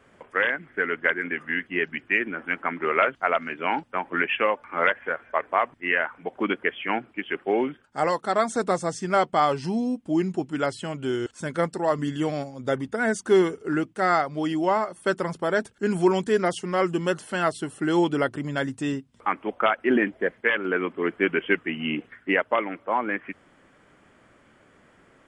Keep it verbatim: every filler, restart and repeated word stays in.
Frère, c'est le gardien de but qui est buté dans un cambriolage à la maison. Donc le choc reste palpable. Il y a beaucoup de questions qui se posent. Alors quarante-sept assassinats par jour pour une population de cinquante-trois millions d'habitants. Est-ce que le cas Moïwa fait transparaître une volonté nationale de mettre fin à ce fléau de la criminalité? En tout cas, il interpelle les autorités de ce pays. Il n'y a pas longtemps, l'institut